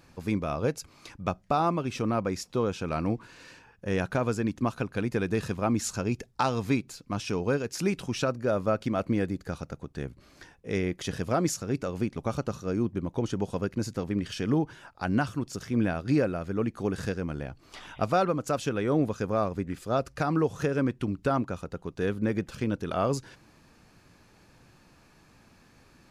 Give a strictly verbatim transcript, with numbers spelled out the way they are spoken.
ערבים בארץ. בפעם הראשונה בהיסטוריה שלנו, הקו הזה נתמך כלכלית על ידי חברה מסחרית ערבית, מה שעורר אצלי תחושת גאווה כמעט מיידית, ככה אתה כותב. כשחברה מסחרית ערבית לוקחת אחריות במקום שבו חברי כנסת ערבים נכשלו, אנחנו צריכים להריע לה ולא לקרוא לחרם עליה. אבל במצב של היום ובחברה הערבית בפרט, קם לו חרם מטומטם, ככה אתה כותב, נגד טחינת אל-ארז,